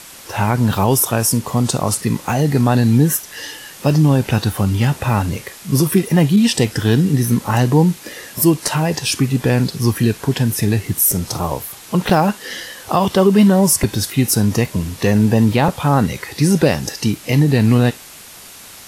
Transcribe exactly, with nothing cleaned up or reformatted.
Tagen rausreißen konnte aus dem allgemeinen Mist, war die neue Platte von Japanik. So viel Energie steckt drin in diesem Album, so tight spielt die Band, so viele potenzielle Hits sind drauf. Und klar, auch darüber hinaus gibt es viel zu entdecken, denn wenn Japanik, diese Band, die Ende der Nuller